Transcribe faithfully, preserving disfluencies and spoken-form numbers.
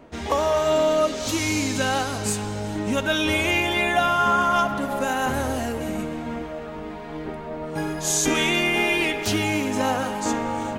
Oh, Jesus, you're the lily of the valley. Sweet Jesus,